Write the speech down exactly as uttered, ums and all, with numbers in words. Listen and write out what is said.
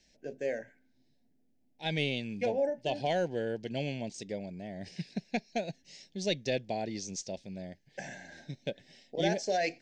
up there? I mean, the, the harbor, but no one wants to go in there. There's like dead bodies and stuff in there. Well, you, that's like